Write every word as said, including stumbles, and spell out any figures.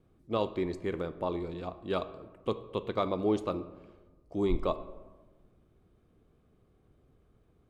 nauttii niistä hirveän paljon ja, ja tot, totta kai mä muistan, kuinka